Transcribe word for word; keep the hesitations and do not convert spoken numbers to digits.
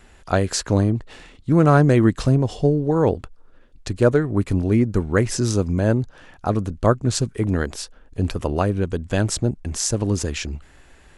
I exclaimed. "You and I may reclaim a whole world. Together we can lead the races of men out of the darkness of ignorance into the light of advancement and civilization."